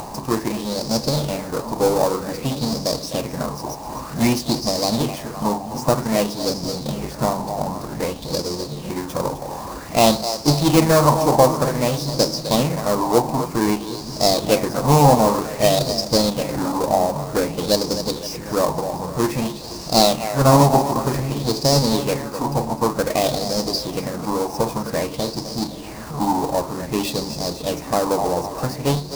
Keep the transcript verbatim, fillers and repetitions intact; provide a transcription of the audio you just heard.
appropriating that meta and the people are speaking about static analysis. Do you speak my language? Well, static analysis and English can't integrate together with each other. And if you didn't know much about static analysis, that's fine. I will walk you through it. Uh, that is a whole or uh, explain that you are creating the relevant bits throughout the approaching. Uh, when I will go for the approaching this time is that two technical that I know this is going to do a session where I try to keep the augmentation as, as high level as possible.